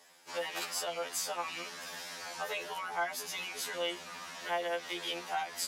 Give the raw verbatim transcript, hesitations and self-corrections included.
So it's, um, I think Laura Harris's innings really made a big impact.